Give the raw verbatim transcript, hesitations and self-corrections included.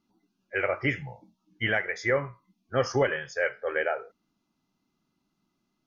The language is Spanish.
El racismo y la agresión no suelen ser tolerados.